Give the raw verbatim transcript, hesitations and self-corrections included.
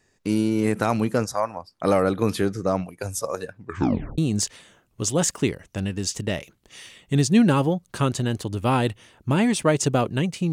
Y estaba muy cansado nomás. A la hora del concierto estaba muy cansado ya. Means was less clear than it is today. In his new novel, Continental Divide, Myers writes about nineteen